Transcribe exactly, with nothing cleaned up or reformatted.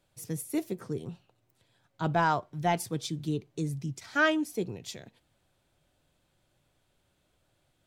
specifically about That's What You Get is the time signature.